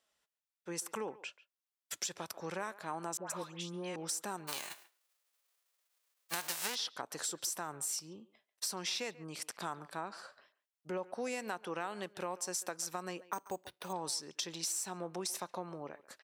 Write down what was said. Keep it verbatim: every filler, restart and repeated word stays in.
Tu jest klucz. W przypadku raka ona zachodzi nieustannie. Nadwyżka tych substancji w sąsiednich tkankach blokuje naturalny proces tak zwanej apoptozy, czyli samobójstwa komórek.